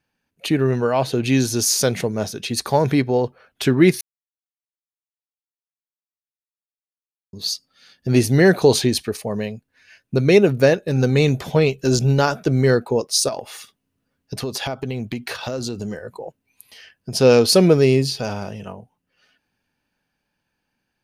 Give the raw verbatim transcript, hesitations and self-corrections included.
to remember also Jesus' central message. He's calling people to rethink. And these miracles he's performing, the main event and the main point is not the miracle itself. It's what's happening because of the miracle. And so some of these, uh, you know,